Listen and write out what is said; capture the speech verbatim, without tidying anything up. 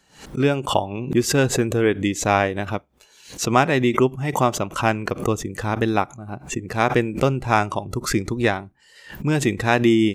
เรื่องของ user centered design นะครับ Smart ไอ ดี Group ให้ความสำคัญกับตัวสินค้าเป็นหลักนะฮะสินค้าเป็นต้นทางของทุกสิ่งทุกอย่างเมื่อสินค้าดี